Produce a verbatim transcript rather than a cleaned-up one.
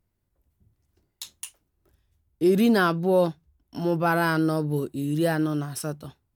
iri na abụọ mụbara anọ bụ iri anọ na asatọ.